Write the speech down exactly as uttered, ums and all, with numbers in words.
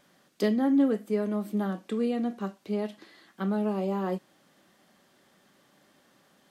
Dyna newyddion ofnadwy yn y papur am yr A I.